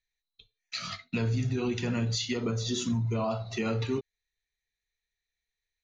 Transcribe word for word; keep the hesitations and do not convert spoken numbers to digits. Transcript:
La ville de Recanati a baptisé son opéra Teatro